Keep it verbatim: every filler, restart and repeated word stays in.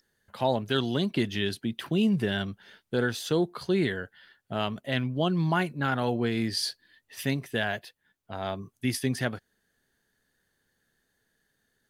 call them, they're linkages between them that are so clear. Um, and one might not always think that um, these things have a